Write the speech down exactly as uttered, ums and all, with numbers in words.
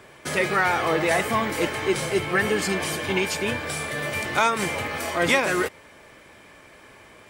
Tegra or the iPhone, it, it, it renders in, in H D? Um, or is yeah. It